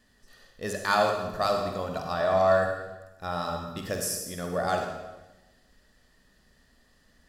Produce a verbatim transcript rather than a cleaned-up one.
is out and probably going to I R um, because, you know, we're out of